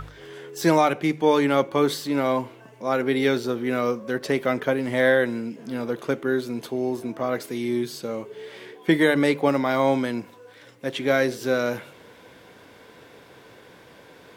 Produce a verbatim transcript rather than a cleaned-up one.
Seen a lot of people, you know, post, you know, a lot of videos of, you know, their take on cutting hair and, you know, their clippers and tools and products they use. So figured I'd make one of my own and let you guys uh,